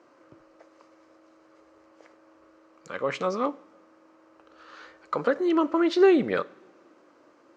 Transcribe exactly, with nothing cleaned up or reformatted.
Jak on się nazywał? Kompletnie nie mam pamięci do imion.